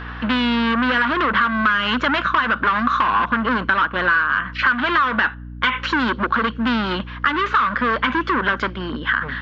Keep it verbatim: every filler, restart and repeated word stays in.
ดีมีอะไรให้หนูทำไหมจะไม่คอยแบบร้องขอคนอื่นตลอดเวลาทำให้เราแบบแอคทีฟบุคลิกดีอันที่สองคือ attitude เราจะดีค่ะ